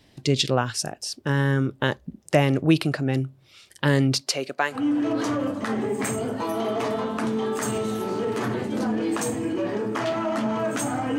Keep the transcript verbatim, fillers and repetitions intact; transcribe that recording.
digital assets, um, uh, then we can come in and take a bank.